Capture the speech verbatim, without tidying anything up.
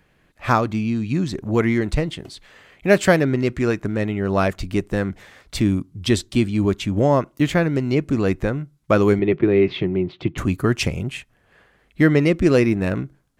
How do you use it? What are your intentions? You're not trying to manipulate the men in your life to get them to just give you what you want. You're trying to manipulate them. By the way, manipulation means to tweak or change. You're manipulating them